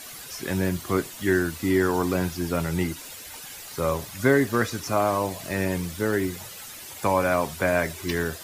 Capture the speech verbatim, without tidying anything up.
and then put your gear or lenses underneath. So very versatile and very thought out bag here.